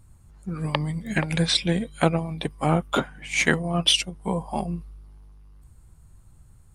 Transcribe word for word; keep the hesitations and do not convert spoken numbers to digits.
Roaming endlessly around the park, she wants to go home.